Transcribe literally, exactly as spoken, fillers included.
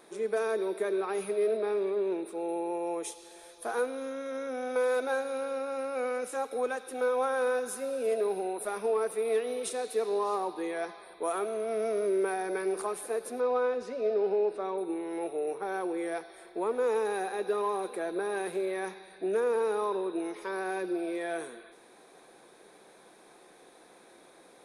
الجبال كالعهن المنفوش فأما من ثقلت موازينه فهو في عيشة راضية وأما من خفت موازينه فأمه هاوية وما أدراك ما هي نار حامية.